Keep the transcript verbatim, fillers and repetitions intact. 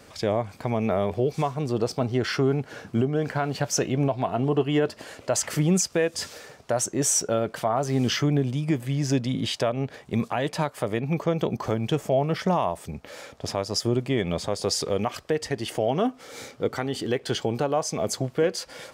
Ja, kann man äh, hoch machen, sodass man hier schön lümmeln kann. Ich habe es ja eben noch mal anmoderiert. Das Queensbett, das ist äh, quasi eine schöne Liegewiese, die ich dann im Alltag verwenden könnte und könnte vorne schlafen. Das heißt, das würde gehen. Das heißt, das äh, Nachtbett hätte ich vorne, äh, kann ich elektrisch runterlassen als Hubbett